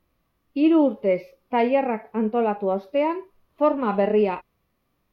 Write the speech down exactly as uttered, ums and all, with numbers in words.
Hiru urtez tailerrak antolatu ostean, forma berria